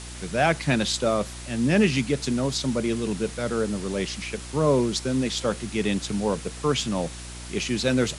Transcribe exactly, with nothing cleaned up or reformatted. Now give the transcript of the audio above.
that kind of stuff. And then as you get to know somebody a little bit better and the relationship grows, then they start to get into more of the personal issues. And there's